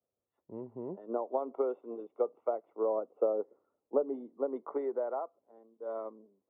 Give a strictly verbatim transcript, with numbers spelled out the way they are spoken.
Mm-hmm. And not one person has got the facts right. So let me let me clear that up. And um,